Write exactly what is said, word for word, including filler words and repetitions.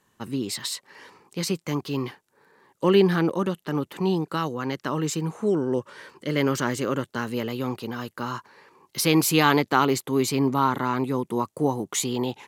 viisas. Ja sittenkin, olinhan odottanut niin kauan, että olisin hullu, ellen osaisi odottaa vielä jonkin aikaa. Sen sijaan, että alistuisin vaaraan joutua kuohuksiini,